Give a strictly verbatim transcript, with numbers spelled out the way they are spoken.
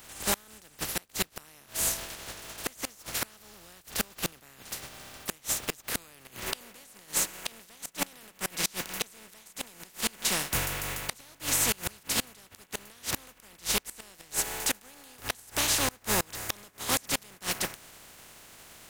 planned and perfected by us. This is travel worth talking about. This is Kuoni. In business, investing in an apprenticeship is investing in the future. At L B C, we've teamed up with the National Apprenticeship Service to bring you a special report on the positive impact of